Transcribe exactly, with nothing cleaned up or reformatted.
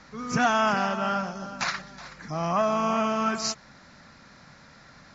Ta-da!